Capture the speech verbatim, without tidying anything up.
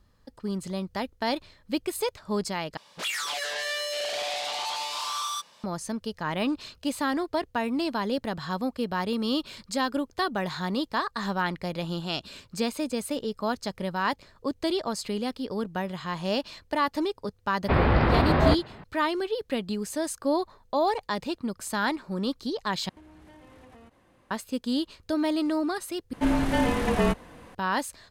Queensland तट पर विकसित हो जाएगा। मौसम के कारण किसानों पर पड़ने वाले प्रभावों के बारे में जागरूकता बढ़ाने का आह्वान कर रहे हैं। जैसे जैसे एक और चक्रवात उत्तरी ऑस्ट्रेलिया की ओर बढ़ रहा है, प्राथमिक उत्पादकों यानी कि प्राइमरी प्रोड्यूसर्स को और अधिक नुकसान होने की आशंका। स्वास्थ्य की तो मेलेनोमा से पास